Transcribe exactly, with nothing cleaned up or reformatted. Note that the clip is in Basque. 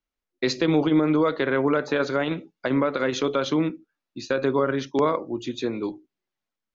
Heste mugimenduak erregulatzeaz gain, hainbat gaixotasun izateko arriskua gutxitzen du.